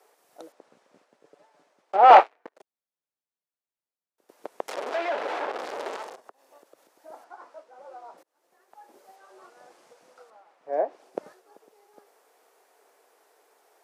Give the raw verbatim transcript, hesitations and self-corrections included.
हाँ है